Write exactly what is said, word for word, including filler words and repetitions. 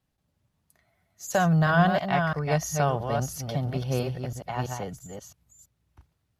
Some non-aqueous solvents can behave as acids.